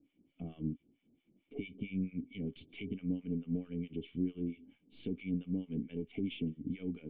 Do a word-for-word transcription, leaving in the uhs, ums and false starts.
um, taking, you know, taking a moment in the morning and just really soaking in the moment, meditation, yoga,